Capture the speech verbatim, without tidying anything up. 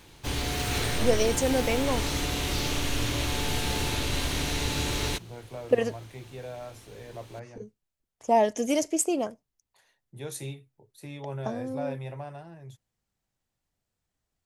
Yo de hecho no tengo. Entonces, claro, es Pero, normal que quieras eh, la playa. claro, ¿tú tienes piscina? Yo sí, sí, bueno, es la Ah, de mi hermana. En